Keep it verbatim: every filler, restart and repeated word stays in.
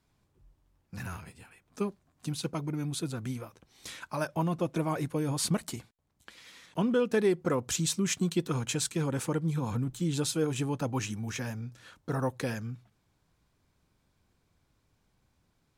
Nenáviděli. To, tím se pak budeme muset zabývat. Ale ono to trvá i po jeho smrti. On byl tedy pro příslušníky toho českého reformního hnutí již za svého života božím mužem, prorokem.